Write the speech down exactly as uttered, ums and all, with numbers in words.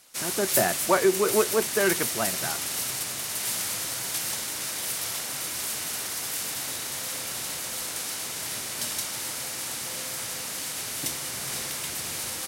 Not that bad. What, what, what's there to complain about?